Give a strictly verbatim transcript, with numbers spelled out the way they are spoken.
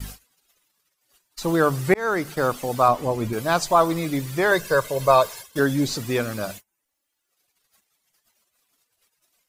So we are very careful about what we do. And that's why we need to be very careful about your use of the internet.